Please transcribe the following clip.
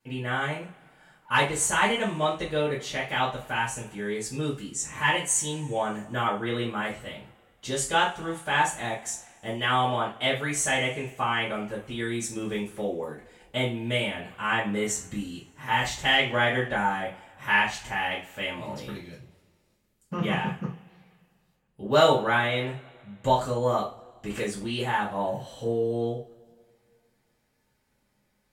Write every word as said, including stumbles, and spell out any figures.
ninety-nine. I decided a month ago to check out the Fast and Furious movies. Hadn't seen one, not really my thing. Just got through Fast X, and now I'm on every site I can find on the theories moving forward. And man, I miss B. Hashtag ride or die. Hashtag family. That's pretty good. Yeah. Well, Ryan, buckle up, because we have a whole